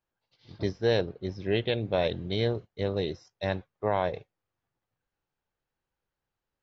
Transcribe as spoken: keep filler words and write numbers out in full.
Diesel is written by Neil Ellis and Cray.